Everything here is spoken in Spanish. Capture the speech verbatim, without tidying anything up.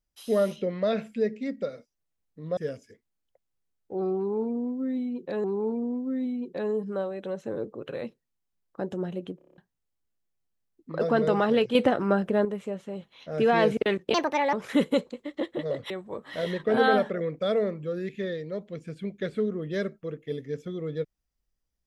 Cuanto más le quitas, más se hace. Uy, uy, no, a ver, no se me ocurre. Cuanto más le quita. Más Cuanto más le quita, más grande se hace. Te iba a decir el tiempo, pero lo... no. Tiempo. A mí cuando ah. me la preguntaron, yo dije, no, pues es un queso gruyère, porque el queso gruyère